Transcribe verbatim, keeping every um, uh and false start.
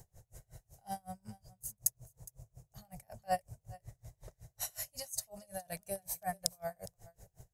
um, Hanukkah, but, but he just told me that a good friend of ours